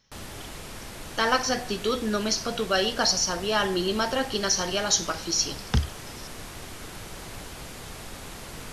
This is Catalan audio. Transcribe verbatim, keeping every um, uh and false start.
Tal exactitud només pot obeir que se sabia al mil·límetre quina seria la superfície.